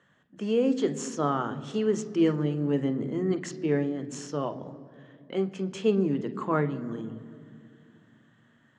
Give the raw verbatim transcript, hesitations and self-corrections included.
The agent saw he was dealing with an inexperienced soul and continued accordingly.